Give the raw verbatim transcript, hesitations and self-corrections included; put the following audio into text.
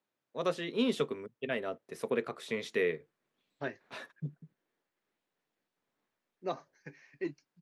私、飲食向いてないなってそこで確信して、はい。な、え、